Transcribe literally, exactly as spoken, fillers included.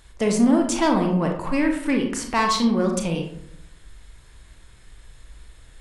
There's no telling what queer freaks fashion will take.